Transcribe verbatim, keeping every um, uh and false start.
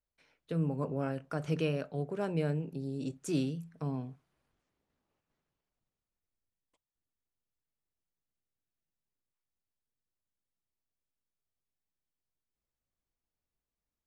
좀 뭐, 뭐랄까 되게 억울한 면이 있지. 어.